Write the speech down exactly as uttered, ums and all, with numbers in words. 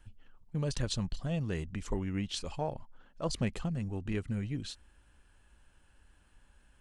We must have some plan laid before we reach the hall, else my coming will be of no use.